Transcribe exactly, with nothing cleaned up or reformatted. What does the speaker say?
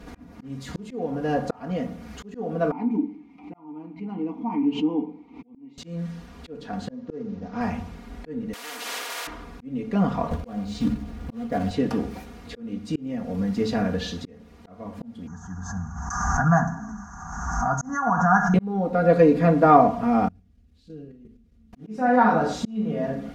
你除去我们的杂念，除去我们的拦阻，让我们听到你的话语的时候，我们的心就产生对你的爱，对你的与你更好的关系。我们感谢主，求你纪念我们接下来的时间。祷告奉主耶稣的圣名，阿们。好，今天我讲的题目大家可以看到啊，是以赛亚的七年